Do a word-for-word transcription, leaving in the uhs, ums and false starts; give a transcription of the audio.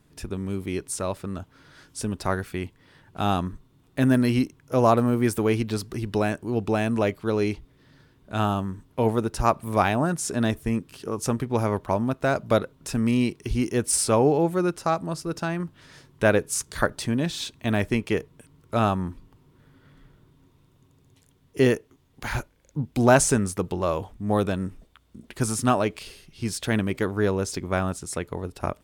to the movie itself and the cinematography. Um, and then he, a lot of movies, the way he just, he blend, will blend like really, um, over the top violence. And I think some people have a problem with that, but to me, he, it's so over the top most of the time that it's cartoonish. And I think it, um, it lessens the blow more than, because it's not like he's trying to make it realistic violence. It's like over the top.